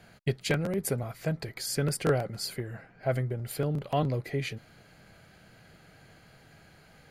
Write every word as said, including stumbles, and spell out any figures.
It generates an authentic, sinister atmosphere, having been filmed on location.